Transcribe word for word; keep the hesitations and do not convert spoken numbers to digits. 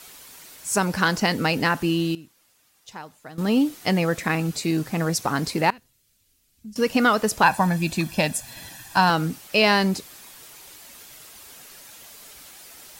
some content might not be child friendly, and they were trying to kind of respond to that. So they came out with this platform of YouTube Kids. Um, and